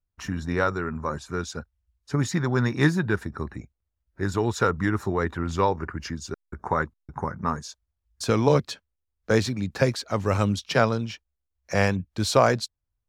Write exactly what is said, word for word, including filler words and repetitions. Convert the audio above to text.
choose the other, and vice versa. So we see that when there is a difficulty, there's also a beautiful way to resolve it, which is uh, quite quite nice. So Lot basically takes Avraham's challenge and decides